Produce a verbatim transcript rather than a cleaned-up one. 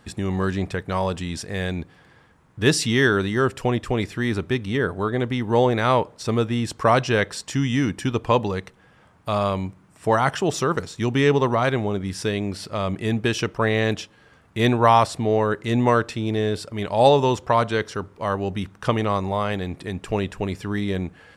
these new emerging technologies. And this year, the year of twenty twenty-three, is a big year. We're going to be rolling out some of these projects to you, to the public, um, for actual service. You'll be able to ride in one of these things um, in Bishop Ranch, in Rossmore, in Martinez. I mean, all of those projects are, are will be coming online in, in twenty twenty-three. And